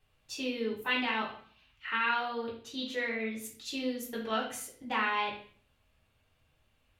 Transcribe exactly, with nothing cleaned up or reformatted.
to find out how teachers choose the books that